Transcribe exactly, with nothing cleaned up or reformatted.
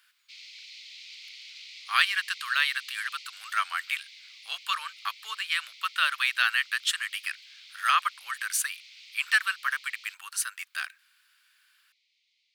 ஆயிரத்து தொள்ளாயிரத்து எழுபத்து மூன்றாம் ஆண்டில் ஓபரோன் அப்போதைய முப்பத்தாறு வயதான டச்சு நடிகர் ராபர்ட் வோல்டர்ஸை இன்டர்வெல் படப்பிடிப்பின் போது சந்தித்தார்.